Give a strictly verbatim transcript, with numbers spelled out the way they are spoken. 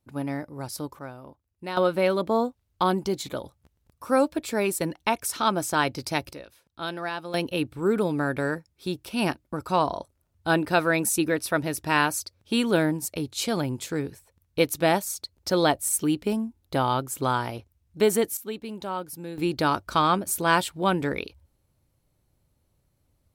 winner Russell Crowe. Now available on digital. Crowe portrays an ex-homicide detective, unraveling a brutal murder he can't recall. Uncovering secrets from his past, he learns a chilling truth. It's best to let sleeping dogs lie. Visit sleepingdogsmovie.com slash Wondery.